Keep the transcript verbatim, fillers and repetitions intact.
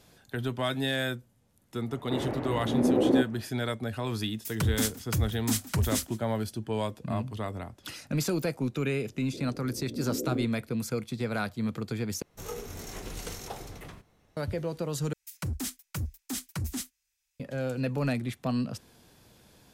Každopádně tento koníček, tuto vášeň si určitě bych si nerad nechal vzít, takže se snažím pořád s klukama vystupovat a hmm. pořád hrát. A my se u té kultury v Týništi nad Orlicí ještě zastavíme, k tomu se určitě vrátíme, protože vy se... Jaké bylo to rozhodnutí, nebo ne, když pan